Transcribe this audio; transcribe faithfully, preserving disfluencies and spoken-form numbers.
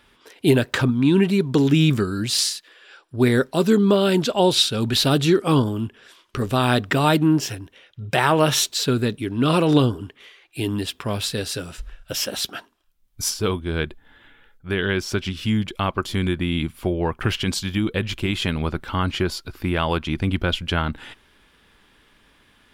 in a community of believers where other minds also, besides your own, provide guidance and ballast so that you're not alone in this process of assessment. So good. There is such a huge opportunity for Christians to do education with a conscious theology. Thank you, Pastor John.